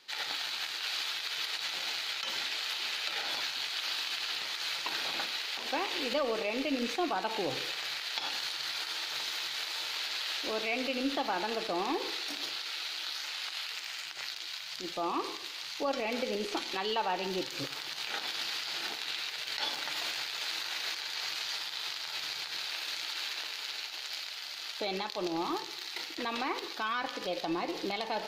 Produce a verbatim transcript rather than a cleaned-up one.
இப்போ இதை ஒரு ரெண்டு நிமிஷம் வதக்குவோம். ஒரு ரெண்டு நிமிஷம் வதங்கட்டும். இப்போ ஒரு ரெண்டு நிமிஷம் நல்லா வதங்கிடுச்சு. இப்போ என்ன பண்ணுவோம், நம்ம காரத்துக்கு ஏற்ற மாதிரி மிளகாய்